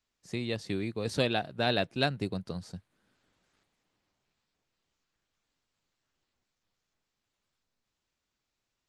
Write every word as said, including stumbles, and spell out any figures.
Sí, ya se ubico. Eso es la- da al Atlántico entonces.